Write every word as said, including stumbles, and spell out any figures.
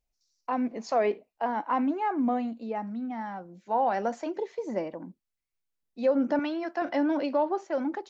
A, sorry, a, a minha mãe e a minha avó, elas sempre fizeram. E eu também, eu, tam- eu não, igual você, eu nunca